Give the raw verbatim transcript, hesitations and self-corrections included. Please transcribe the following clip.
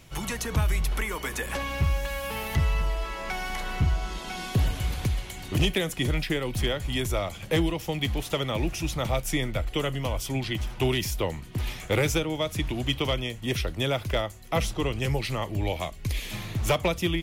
Budete baviť pri obede. V nitrianskych Hrnčierovciach je za eurofondy postavená luxusná hacienda, ktorá by mala slúžiť turistom. Rezervovať si tu ubytovanie je však neľahká, až skoro nemožná úloha. Zaplatili